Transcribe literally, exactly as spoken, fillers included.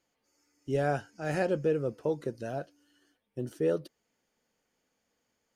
Yeah, I had a bit of a poke at that, and failed to